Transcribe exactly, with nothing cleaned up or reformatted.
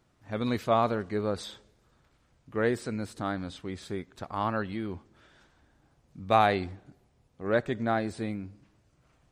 Heavenly Father, give us grace in this time as we seek to honor you by recognizing